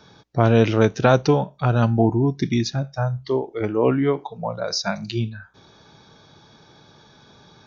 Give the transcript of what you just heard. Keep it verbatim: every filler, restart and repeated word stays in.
Para el retrato, Aramburu utiliza tanto el óleo como la sanguina.